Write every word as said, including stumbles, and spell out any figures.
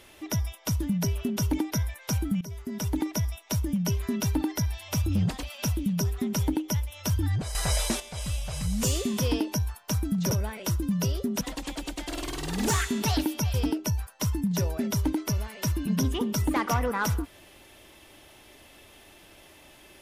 Up.